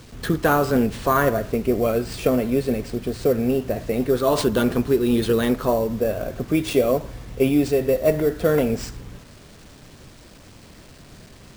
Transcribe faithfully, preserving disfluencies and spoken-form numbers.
two thousand five, I think it was, shown at Usenix, which was sort of neat, I think. It was also done completely in userland, called uh, Capriccio. It used uh, Edgar Turning's